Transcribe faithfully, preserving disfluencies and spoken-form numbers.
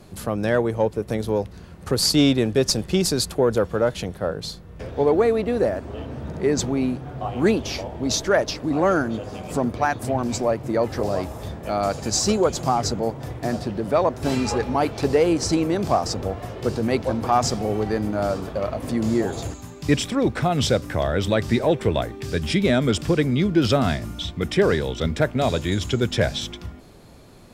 From there, we hope that things will proceed in bits and pieces towards our production cars. Well, the way we do that is we reach, we stretch, we learn from platforms like the Ultralight uh, to see what's possible and to develop things that might today seem impossible, but to make them possible within uh, a few years. It's through concept cars like the Ultralight that G M is putting new designs, materials, and technologies to the test.